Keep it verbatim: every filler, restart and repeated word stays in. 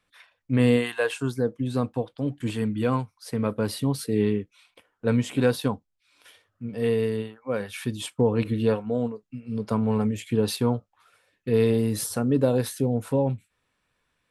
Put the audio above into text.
Mais la chose la plus importante que j'aime bien, c'est ma passion, c'est la musculation. Et ouais, je fais du sport régulièrement, no- notamment la musculation, et ça m'aide à rester en forme